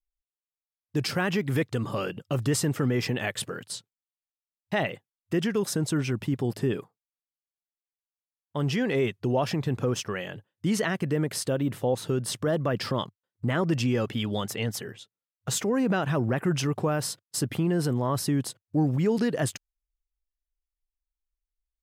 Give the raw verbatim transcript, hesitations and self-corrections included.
The tragic victimhood of disinformation experts. Hey, digital censors are people too. On June eighth, the Washington Post ran, "These academics studied falsehoods spread by Trump. Now the G O P wants answers." A story about how records requests, subpoenas, and lawsuits were wielded as